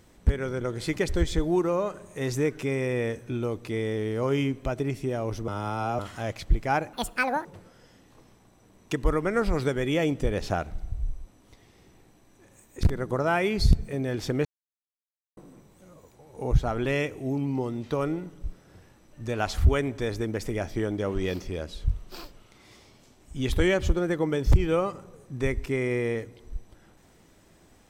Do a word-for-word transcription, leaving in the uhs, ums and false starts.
Pero de lo que sí que estoy seguro es de que lo que hoy Patricia os va a explicar es algo que por lo menos os debería interesar. Si recordáis, en el semestre os hablé un montón de las fuentes de investigación de audiencias. Y estoy absolutamente convencido de que